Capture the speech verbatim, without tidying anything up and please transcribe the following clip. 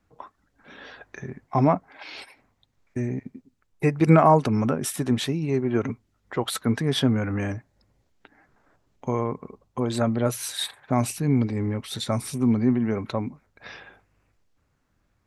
E, ama e, tedbirini aldım mı da istediğim şeyi yiyebiliyorum. Çok sıkıntı yaşamıyorum yani. O, o yüzden biraz şanslıyım mı diyeyim yoksa şanssızım mı diyeyim bilmiyorum tam.